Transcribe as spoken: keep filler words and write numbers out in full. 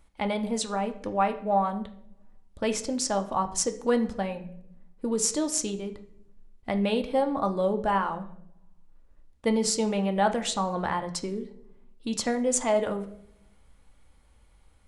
and in his right the white wand, placed himself opposite Gwynplaine, who was still seated, and made him a low bow. Then, assuming another solemn attitude, he turned his head over